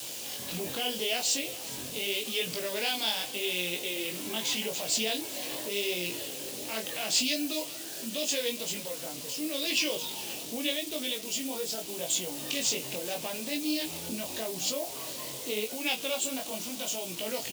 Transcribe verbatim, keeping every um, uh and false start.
bucal de ACE eh, y el programa eh, eh, maxilofacial, eh, haciendo dos eventos importantes. Uno de ellos, un evento que le pusimos de saturación. ¿Qué es esto? La pandemia nos causó eh, un atraso en las consultas odontológicas.